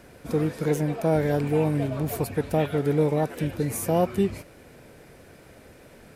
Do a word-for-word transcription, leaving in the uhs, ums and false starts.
di presentare agli uomini il buffo spettacolo dei loro atti impensati